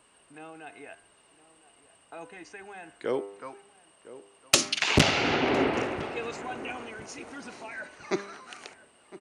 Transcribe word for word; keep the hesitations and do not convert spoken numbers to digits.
No, not yet. Okay, say when. Go. Go. Go. Okay, let's run down there and see if there's a fire.